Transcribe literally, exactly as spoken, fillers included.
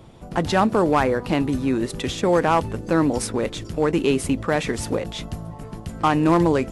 A jumper wire can be used to short out the thermal switch or the A C pressure switch. On normally